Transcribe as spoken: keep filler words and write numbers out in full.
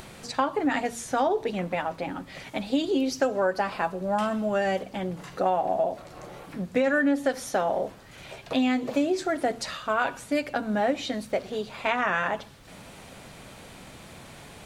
Talking about his soul being bowed down, and he used the words, I have wormwood and gall, bitterness of soul. And these were the toxic emotions that he had.